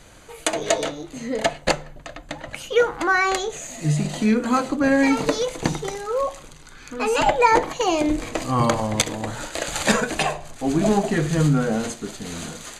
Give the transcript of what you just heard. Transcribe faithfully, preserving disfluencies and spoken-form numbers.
Cute mice. Is he cute, Huckleberry? And he's cute. And I love him. Oh. Well, we won't give him the aspartame then.